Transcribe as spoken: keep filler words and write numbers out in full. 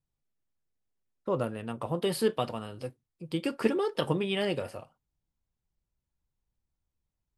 そうだね。なんか本当にスーパーとかなんだ。結局車あったらコンビニいらないからさ。